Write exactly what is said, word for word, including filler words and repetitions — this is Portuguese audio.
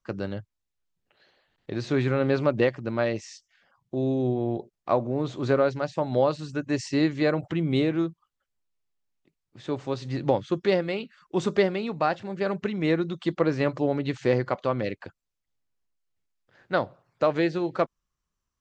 década, né? Eles surgiram na mesma década, mas o, alguns, os heróis mais famosos da D C vieram primeiro. Se eu fosse dizer, bom, Superman, o Superman e o Batman vieram primeiro do que, por exemplo, o Homem de Ferro e o Capitão América. Não, talvez o